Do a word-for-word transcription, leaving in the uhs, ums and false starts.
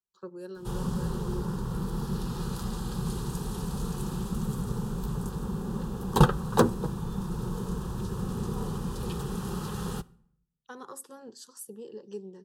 طب ويالّا نروح بقى. أنا أصلًا شخص بيقلق جدًا.